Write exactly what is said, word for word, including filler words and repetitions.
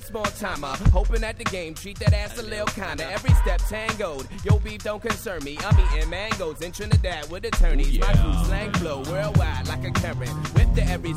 Small timer, hoping that the game treat that ass a little kinda. Every step tangoed, yo beef don't concern me. I'm eating mangoes in Trinidad with attorneys. Ooh, yeah. My crew slang flow worldwide like a current. Whip to every